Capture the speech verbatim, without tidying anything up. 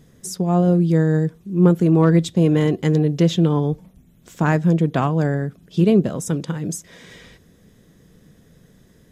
swallow your monthly mortgage payment and an additional five hundred dollars heating bill sometimes.